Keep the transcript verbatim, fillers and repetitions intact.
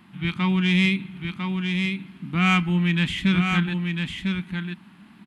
بقوله بقوله باب من الشرك باب من الشرك